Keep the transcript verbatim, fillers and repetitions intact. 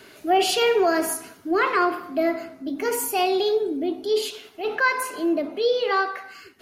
version was one of the biggest selling British records in the pre-rock